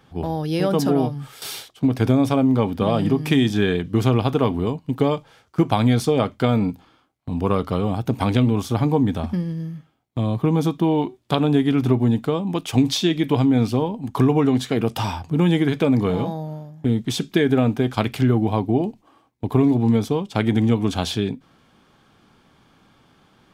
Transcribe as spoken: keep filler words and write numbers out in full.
어, 예언처럼. 그러니까 뭐 정말 대단한 사람인가 보다 음. 이렇게 이제 묘사를 하더라고요. 그러니까 그 방에서 약간 뭐랄까요. 하여튼 방장 노릇을 한 겁니다. 음. 어, 그러면서 또 다른 얘기를 들어보니까 뭐 정치 얘기도 하면서 글로벌 정치가 이렇다 뭐 이런 얘기도 했다는 거예요. 어. 십 대 애들한테 가르치려고 하고 뭐 그런 거 보면서 자기 능력으로 자신